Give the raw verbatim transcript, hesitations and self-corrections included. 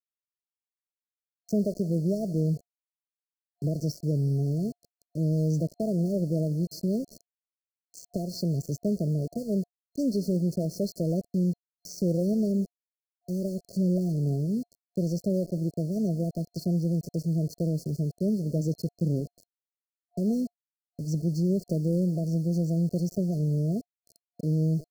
Są takie wywiady bardzo słynne z doktorem nauk biologicznych, starszym asystentem naukowym, pięćdziesięciosześcioletnim Cyrenem Arakelanem, które zostało opublikowane w latach tysiąc dziewięćset osiemdziesiąt cztery do osiemdziesiąt pięć w gazecie Truth. One wzbudziły wtedy bardzo duże zainteresowanie